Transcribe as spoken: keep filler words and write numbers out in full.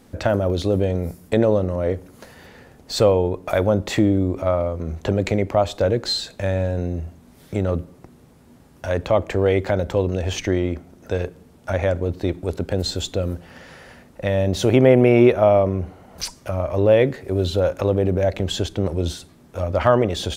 At the time I was living in Illinois, so I went to um, to McKinney Prosthetics, and you know, I talked to Ray, kind of told him the history that I had with the with the pin system, and so he made me um, uh, a leg. It was an elevated vacuum system. It was uh, the Harmony system.